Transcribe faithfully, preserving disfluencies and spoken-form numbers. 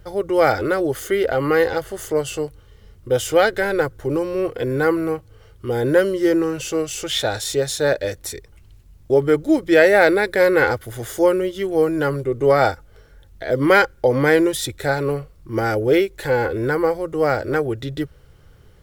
ahodo a na wo free aman afoforo so besoa Ghana pono mu enam no ma nam ye no nso so hyase se ete wo begu biaya na Ghana apofofo no yi won nam dodo a ema oman no sika no ma wei ka nam ahodo a na wodidi